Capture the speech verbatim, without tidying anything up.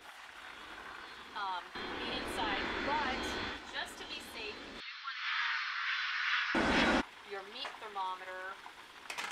um, be inside, but just to be safe, you do want to have your meat thermometer